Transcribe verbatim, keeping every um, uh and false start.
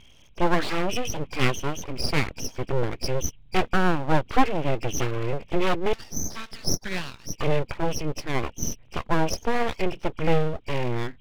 There were houses and castles and shops for the merchants, and all were prettily designed and had many subtle stars and imposing turrets that rose far into the blue air.